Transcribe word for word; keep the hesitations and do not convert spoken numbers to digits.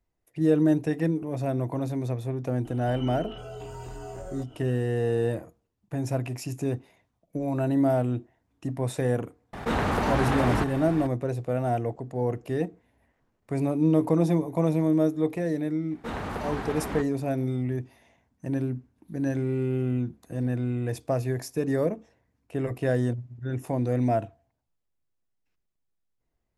fielmente que, o sea, no conocemos absolutamente nada del mar y que pensar que existe un animal tipo ser parecido a una sirena no me parece para nada loco porque pues no, no conocemos, conocemos más lo que hay en el outer space, o sea, en el, en el, en el, en el espacio exterior que lo que hay en el fondo del mar.